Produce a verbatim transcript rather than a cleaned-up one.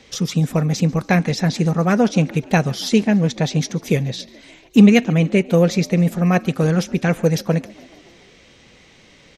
Sus informes importantes han sido robados y encriptados. Sigan nuestras instrucciones. Inmediatamente todo el sistema informático del hospital fue desconectado.